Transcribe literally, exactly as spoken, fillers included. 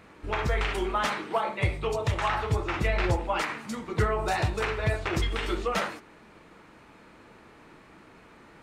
One fateful night, right next door to Roger was a gang war fight. Knew the girl that lived there, so he was concerned.